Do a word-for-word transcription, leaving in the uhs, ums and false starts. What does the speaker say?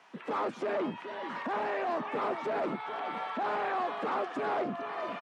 Fauci! Hail Fauci! Hail Fauci!